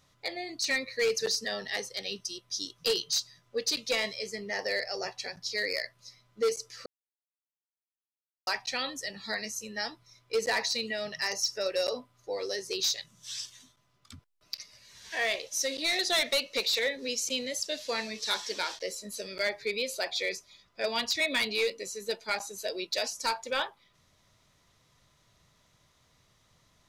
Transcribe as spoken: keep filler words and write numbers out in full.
and then in turn creates what's known as N A D P H, which again is another electron carrier. This electrons and harnessing them is actually known as photophorylation. Alright, so here's our big picture. We've seen this before and we've talked about this in some of our previous lectures, but I want to remind you this is a process that we just talked about.